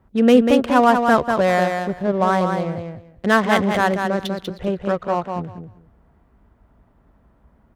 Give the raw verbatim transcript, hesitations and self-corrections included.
You may think how I felt Clara with her lying there, and I hadn't got as much as to pay for a coffin.